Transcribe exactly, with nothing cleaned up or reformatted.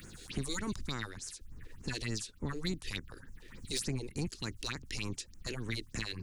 He wrote on papyrus, that is, on reed paper, using an ink like black paint and a reed pen.